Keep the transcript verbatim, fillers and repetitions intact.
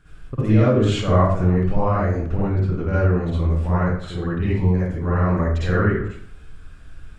But the others scoffed in reply and pointed to the veterans on the flanks who were digging at the ground like terriers.